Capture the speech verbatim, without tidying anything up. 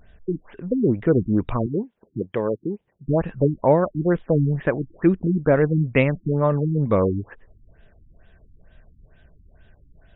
"It's very good of you, Polly," said Dorothy, "but there are other things that would suit me better than dancing on rainbows."